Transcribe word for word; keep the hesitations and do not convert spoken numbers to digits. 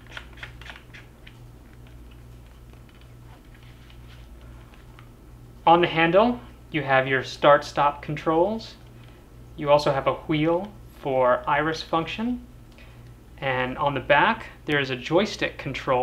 On the handle, you have your start-stop controls. You also have a wheel for iris function. And on the back, there is a joystick control